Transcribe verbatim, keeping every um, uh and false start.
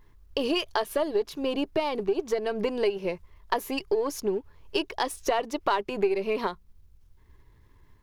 ਇਹ ਅਸਲ ਵਿੱਚ ਮੇਰੀ ਭੈਣ ਦੇ ਜਨਮਦਿਨ ਲਈ ਹੈ। ਅਸੀਂ ਉਸ ਨੂੰ ਇੱਕ ਅਸਚਰਜ ਪਾਰਟੀ ਦੇ ਰਹੇ ਹਾਂ।